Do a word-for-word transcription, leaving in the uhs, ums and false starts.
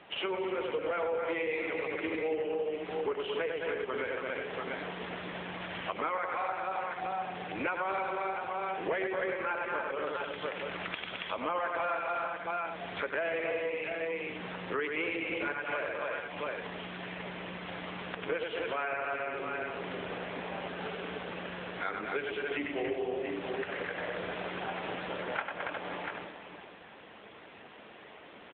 Soon as the well-being of the people would safely permit. America never wavered in that purpose. America today redeemed that pledge. This land and this people